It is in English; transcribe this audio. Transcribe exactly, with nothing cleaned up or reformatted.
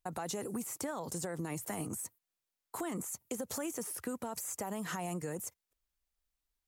a budget, we still deserve nice things. Quince is a place to scoop up stunning high-end goods